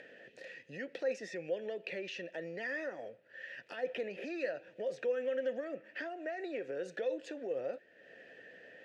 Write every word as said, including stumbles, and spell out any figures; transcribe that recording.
You place this in one location, and now I can hear what's going on in the room. How many of us go to work